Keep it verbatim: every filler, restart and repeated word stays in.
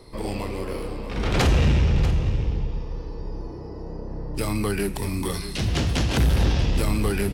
Jangale Gunga, Jangale